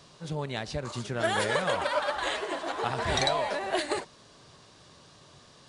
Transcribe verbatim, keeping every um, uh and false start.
손이 아시아로 진출하는 거예요? 아, 그래요?